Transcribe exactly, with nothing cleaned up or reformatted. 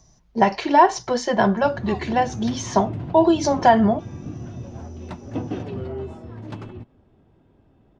La culasse possède un bloc de culasse glissant horizontalement.